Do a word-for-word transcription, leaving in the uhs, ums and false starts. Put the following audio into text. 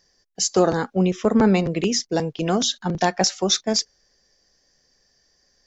Es torna uniformement gris blanquinós amb taques fosques.